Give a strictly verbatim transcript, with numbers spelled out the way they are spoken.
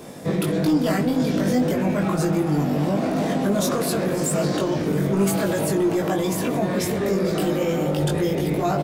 Tutti gli anni gli presentiamo qualcosa di nuovo. L'anno scorso abbiamo fatto un'installazione via palestra con queste tende che, le, che tu vedi qua.